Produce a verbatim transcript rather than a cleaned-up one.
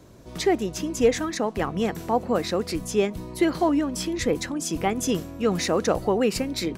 彻底清洁双手表面，包括手指尖，最后用清水冲洗干净，用手肘或卫生纸